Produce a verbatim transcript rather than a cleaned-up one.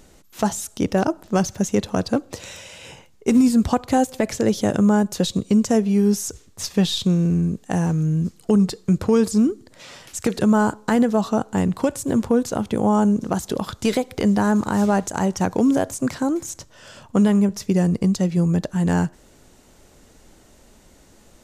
Was geht ab? Was passiert heute? In diesem Podcast wechsle ich ja immer zwischen Interviews zwischen ähm, und Impulsen. Es gibt immer eine Woche einen kurzen Impuls auf die Ohren, was du auch direkt in deinem Arbeitsalltag umsetzen kannst. Und dann gibt es wieder ein Interview mit einer